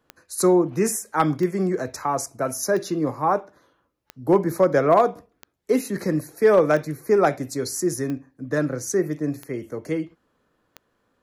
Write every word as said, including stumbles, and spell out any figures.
So this, I'm giving you a task, that search in your heart, go before the Lord. If you can feel that you feel like it's your season, then receive it in faith, okay?